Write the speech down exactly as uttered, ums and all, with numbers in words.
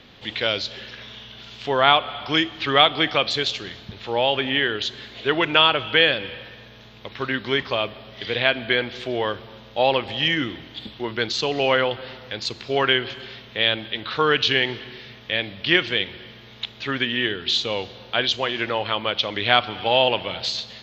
Because throughout Glee, throughout Glee Club's history, and for all the years, there would not have been a Purdue Glee Club if it hadn't been for all of you who have been so loyal and supportive and encouraging and giving through the years. So I just want you to know how much, on behalf of all of us,